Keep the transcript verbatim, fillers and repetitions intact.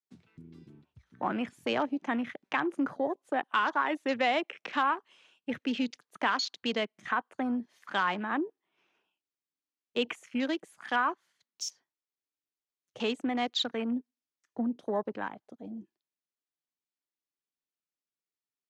freue mich sehr. Heute habe ich ganz einen kurzen Anreiseweg gehabt. Ich bin heute zu Gast bei der Katrin Freimann, Ex-Führungskraft, Case-Managerin und Trauerbegleiterin.